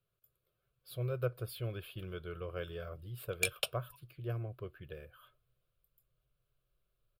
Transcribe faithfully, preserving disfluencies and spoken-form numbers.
Son adaptation des films de Laurel et Hardy s'avère particulièrement populaire.